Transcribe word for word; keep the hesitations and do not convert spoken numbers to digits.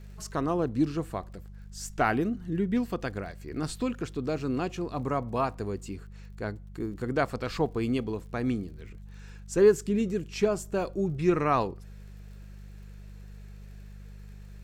С канала «Биржа фактов». Сталин любил фотографии настолько, что даже начал обрабатывать их, как, когда фотошопа и не было в помине даже. Советский лидер часто убирал